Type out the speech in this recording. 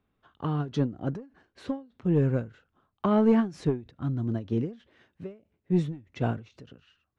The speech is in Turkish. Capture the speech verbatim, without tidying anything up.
Ağacın adı sol pleureur, ağlayan söğüt anlamına gelir ve hüznü çağrıştırır.